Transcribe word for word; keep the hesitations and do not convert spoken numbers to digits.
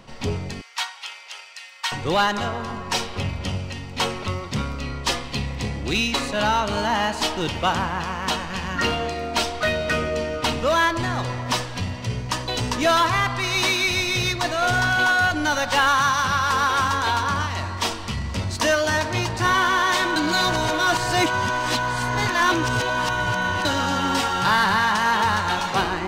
Though I know we said our last goodbye, though I know you're happy with another guy, still every time the number says that I'm I find